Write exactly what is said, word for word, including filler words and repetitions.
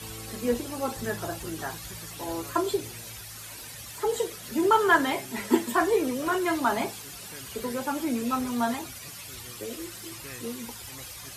드디어 실버 버튼을 받았습니다. 어, 삼십, 삼십육만 만에? 삼십육만 명 만에? 구독자 삼십육만 명 만에? 네.